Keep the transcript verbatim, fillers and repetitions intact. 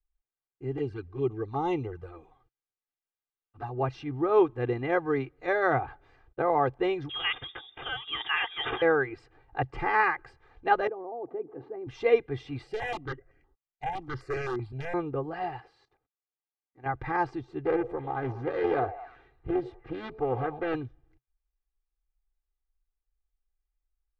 It is a good reminder, though, about what she wrote, that in every era there are things, attacks. Now, they don't all take the same shape as she said, but adversaries nonetheless. In our passage today from Isaiah, his people have been